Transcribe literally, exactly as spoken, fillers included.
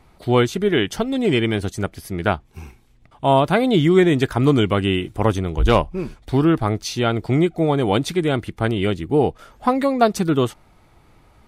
구월 십일일 첫눈이 내리면서 진압됐습니다. 음. 어, 당연히 이후에는 이제 갑론을박이 벌어지는 거죠. 음. 불을 방치한 국립공원의 원칙에 대한 비판이 이어지고 환경단체들도